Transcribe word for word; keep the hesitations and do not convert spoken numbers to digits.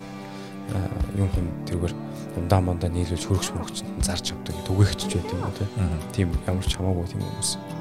юм хүн тэргээр ундаа мондаа нийлүүлж хөрөгч мөрөгч зарж авдаг түгээгч ч байт юм уу тийм ямар ч хамаагүй тийм хүмүүс